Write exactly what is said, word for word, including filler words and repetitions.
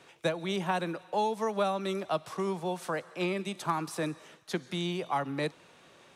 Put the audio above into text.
that we had an overwhelming approval for Andy Thompson to be our mid.